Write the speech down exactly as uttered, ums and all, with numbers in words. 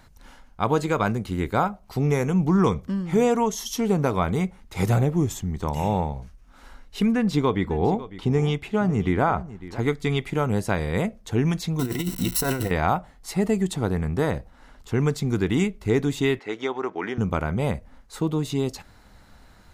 아버지가 만든 기계가 국내에는 물론 음. 해외로 수출된다고 하니 대단해 보였습니다. 네. 힘든 직업이고 기능이 필요한 일이라 자격증이 필요한 회사에 젊은 친구들이 입사를 해야 세대 교체가 되는데 젊은 친구들이 대도시의 대기업으로 몰리는 바람에 소도시의 자...